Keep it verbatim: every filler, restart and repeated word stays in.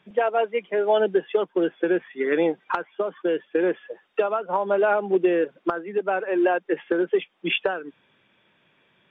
جوز یک حیوان بسیار پر استرسیه، یعنی حساس به استرسه. جوز حامله هم بوده، مزید بر علت استرسش بیشتر میشه.